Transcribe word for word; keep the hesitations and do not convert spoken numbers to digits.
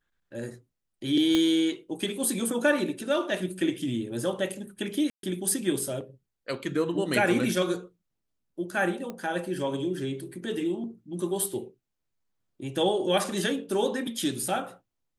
É. E o que ele conseguiu foi o Carille, que não é o técnico que ele queria, mas é o técnico que ele, que que ele conseguiu, sabe? É o que deu no O momento, Carille né? joga. O Carille é um cara que joga de um jeito que o Pedrinho nunca gostou. Então eu acho que ele já entrou demitido, sabe?